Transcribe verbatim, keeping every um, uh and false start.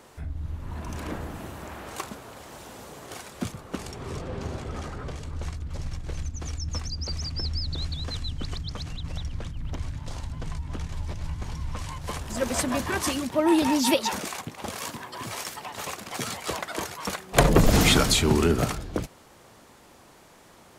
Zrobię sobie pracę i upoluję niedźwiedzia. Ślad się urywa.